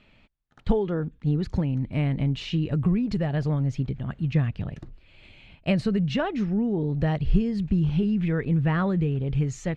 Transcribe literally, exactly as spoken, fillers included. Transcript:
told her he was clean, and, and she agreed to that as long as he did not ejaculate. And so the judge ruled that his behavior invalidated his sexual